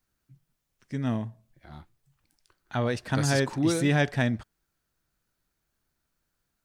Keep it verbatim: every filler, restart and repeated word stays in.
Genau. Ja. Aber ich kann das halt, cool. ich sehe halt keinen